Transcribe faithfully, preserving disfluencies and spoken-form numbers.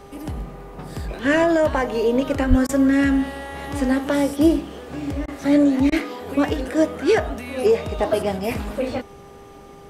Halo, pagi ini kita mau senam. Senam pagi. Fanny-nya mau ikut. Yuk. Iya, kita pegang ya.